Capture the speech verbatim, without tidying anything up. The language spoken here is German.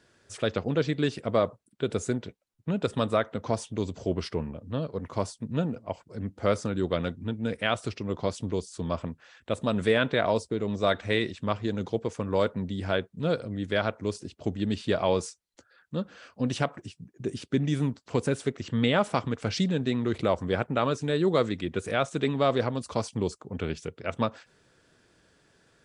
Das ist vielleicht auch unterschiedlich, aber das sind, ne, dass man sagt, eine kostenlose Probestunde, ne, und kosten, ne, auch im Personal Yoga eine, eine erste Stunde kostenlos zu machen, dass man während der Ausbildung sagt, hey, ich mache hier eine Gruppe von Leuten, die halt, ne, irgendwie, wer hat Lust, ich probiere mich hier aus. Ne? Und ich, hab, ich, ich bin diesen Prozess wirklich mehrfach mit verschiedenen Dingen durchlaufen. Wir hatten damals in der Yoga-W G, das erste Ding war, wir haben uns kostenlos unterrichtet. Erstmal